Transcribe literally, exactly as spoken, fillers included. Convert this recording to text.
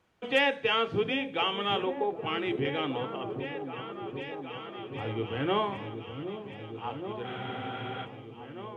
ત્યાં સુધી ગામના લોકો પાણી ભેગા નહોતા થતા. ભાઈઓ બહેનો, આ ગુજરાત